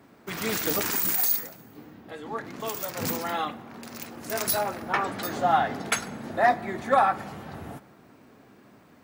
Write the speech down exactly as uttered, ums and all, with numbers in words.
Reduced it. Look at the Acura. Has a working load limit of around seven thousand pounds per side. Back to your truck.